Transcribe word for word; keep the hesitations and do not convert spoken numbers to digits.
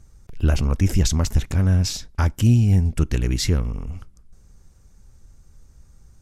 Las noticias más cercanas aquí en tu televisión.